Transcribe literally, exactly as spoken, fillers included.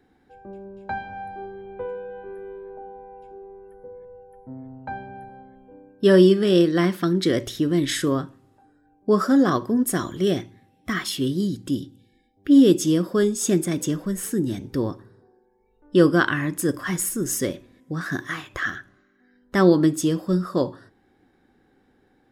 有一位来访者提问说，我和老公早恋，大学异地，毕业结婚，现在结婚四年多，有个儿子快四岁，我很爱他，但我们结婚后